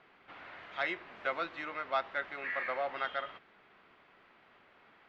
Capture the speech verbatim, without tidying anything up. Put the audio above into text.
five double zero में बात करके उन पर दबाव बनाकर